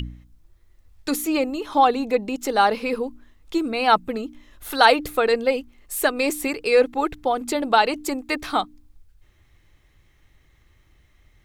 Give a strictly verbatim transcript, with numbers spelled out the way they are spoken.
ਤੁਸੀਂ ਇੰਨੀ ਹੌਲੀ ਗੱਡੀ ਚੱਲਾ ਰਹੇ ਹੋ ਕੀ ਮੈਂ ਆਪਣੀ ਫ਼ਲਾਈਟ ਫੜਨ ਲਈ ਸਮੇਂ ਸਿਰ ਏਅਰਪੋਰਟ ਪਹੁੰਚਣ ਬਾਰੇ ਚਿੰਤਤ ਹਾਂ।